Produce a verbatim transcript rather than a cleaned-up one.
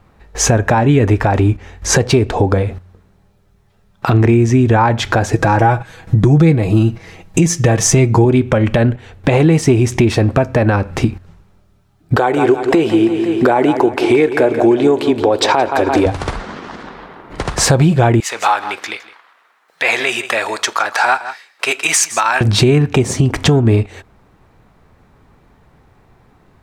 सरकारी अधिकारी सचेत हो गए। अंग्रेजी राज का सितारा डूबे नहीं, इस डर से गोरी पलटन पहले से ही स्टेशन पर तैनात थी। गाड़ी रुकते ही गाड़ी को घेर कर गोलियों की बौछार कर दिया। सभी गाड़ी से भाग निकले। पहले ही तय हो चुका था कि इस बार जेल के सींगचों में